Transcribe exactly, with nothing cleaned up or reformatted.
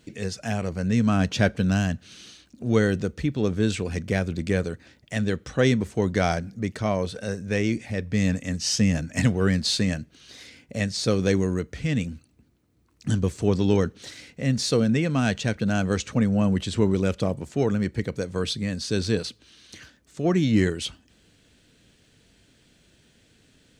is out of Nehemiah chapter nine, where the people of Israel had gathered together and they're praying before God because uh, they had been in sin and were in sin. And so they were repenting before the Lord. And so in Nehemiah chapter nine, verse twenty-one, which is where we left off before, let me pick up that verse again. It says this, forty years